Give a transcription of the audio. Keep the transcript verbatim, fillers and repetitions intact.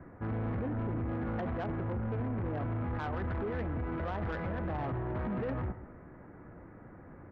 Bluetooth, adjustable steering wheel, power steering, driver airbag. This